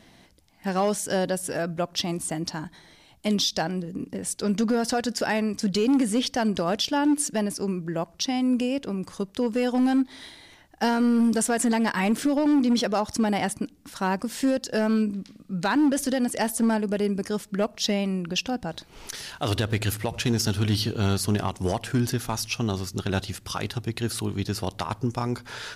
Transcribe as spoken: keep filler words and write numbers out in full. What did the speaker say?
heraus äh, das äh, Blockchain Center entstanden ist. Und du gehörst heute zu, ein, zu den Gesichtern Deutschlands, wenn es um Blockchain geht, um Kryptowährungen. Ähm, das war jetzt eine lange Einführung, die mich aber auch zu meiner ersten Frage führt. Ähm, wann bist du denn das erste Mal über den Begriff Blockchain gestolpert? Also der Begriff Blockchain ist natürlich äh, so eine Art Worthülse fast schon. Also es ist ein relativ breiter Begriff, so wie das Wort Datenbank.